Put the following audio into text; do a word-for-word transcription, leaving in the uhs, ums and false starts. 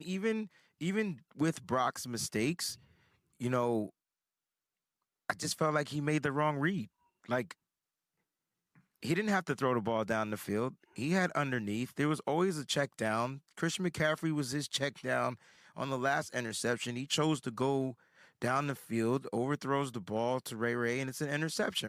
even even with Brock's mistakes, you know, I just felt like he made the wrong read. Like, he didn't have to throw the ball down the field. He had underneath. There was always a check down. Christian McCaffrey was his check down on the last interception. He chose to go down the field, overthrows the ball to Ray Ray, and it's an interception,